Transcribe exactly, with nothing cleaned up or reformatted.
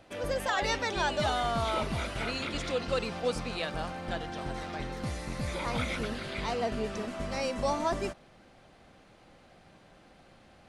मुझे साड़ियाँ पहना दो। रील की स्टोरी को रीपोस्ट भी किया था करण जौहर ने भाई। Thank you, I love you to. नहीं बहुत ही